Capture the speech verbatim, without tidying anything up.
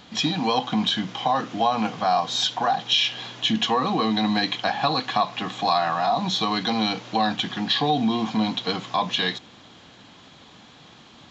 And welcome to part one of our Scratch tutorial where we're going to make a helicopter fly around. So we're going to learn to control movement of objects.